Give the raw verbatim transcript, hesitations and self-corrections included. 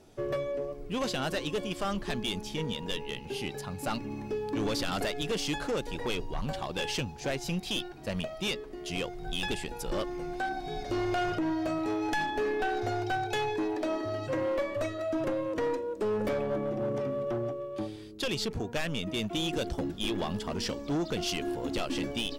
如果想要在一个地方看遍千年的人世沧桑，如果想要在一个时刻体会王朝的盛衰兴替，在缅甸只有一个选择。这里是蒲甘，缅甸第一个统一王朝的首都，更是佛教圣地。